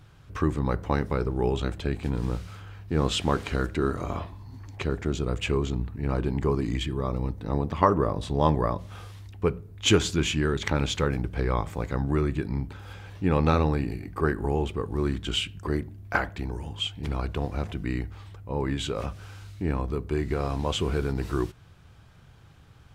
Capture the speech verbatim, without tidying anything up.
Proving my point by the roles I've taken and the, you know, smart character uh, characters that I've chosen. You know, I didn't go the easy route. I went, I went the hard route. It's the long route. But just this year, it's kind of starting to pay off. Like I'm really getting, you know, not only great roles, but really just great acting roles. You know, I don't have to be always, uh, you know, the big uh, muscle head in the group.